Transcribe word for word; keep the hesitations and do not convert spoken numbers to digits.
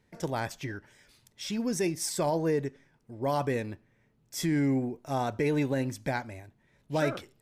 To last year, she was a solid Robin to uh, Bailey Lang's Batman. Like, sure.